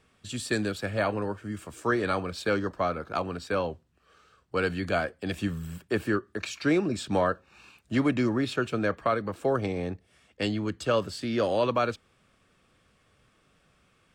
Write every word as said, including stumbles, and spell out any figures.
You send them, say, hey, I want to work for you for free, and I want to sell your product. I want to sell whatever you got. And if you if you're extremely smart, you would do research on their product beforehand, and you would tell the C E O all about his